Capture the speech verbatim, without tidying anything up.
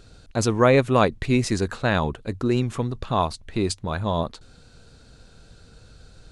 As a ray of light pierces a cloud, a gleam from the past pierced my heart.